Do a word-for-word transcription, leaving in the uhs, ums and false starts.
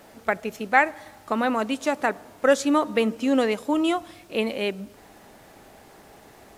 participar, como hemos dicho, hasta el próximo veintiuno de junio en, eh,